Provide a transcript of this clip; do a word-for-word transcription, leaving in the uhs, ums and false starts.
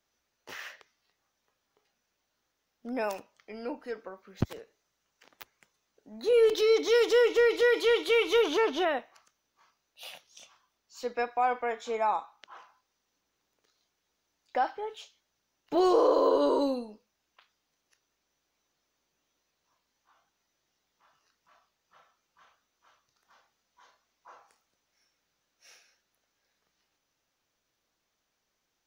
Não, eu não quero professor. Se prepara para tirar. Capete. Pum!